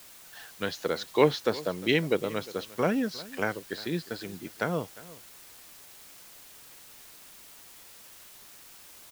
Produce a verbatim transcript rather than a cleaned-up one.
Nuestras costas también, ¿verdad? Nuestras playas, claro que sí, estás invitado.